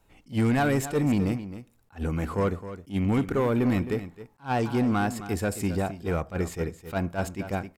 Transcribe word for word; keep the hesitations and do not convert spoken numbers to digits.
Y una vez termine, a lo mejor y muy probablemente a alguien más esa silla le va a parecer fantástica